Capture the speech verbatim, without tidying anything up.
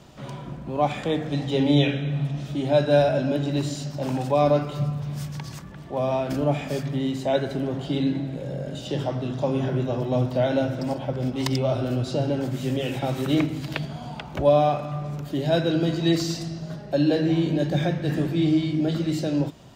نرحب بالجميع في هذا المجلس المبارك، ونرحب بسعادة الوكيل الشيخ عبد القوي حفظه الله تعالى، فمرحبا به وأهلا وسهلا وبجميع الحاضرين. وفي هذا المجلس الذي نتحدث فيه مجلسا